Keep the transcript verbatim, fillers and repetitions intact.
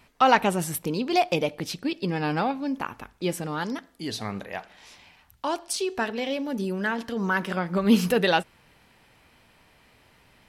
Hola Casa Sostenibile ed eccoci qui in una nuova puntata. Io sono Anna. Io sono Andrea. Oggi parleremo di un altro macro argomento della